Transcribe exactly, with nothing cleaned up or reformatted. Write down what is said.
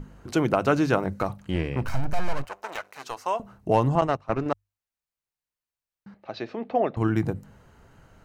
점이 낮아지지 않을까. 예. 강달러가 조금 약해져서 원화나 다른 나라 다시 숨통을 돌리는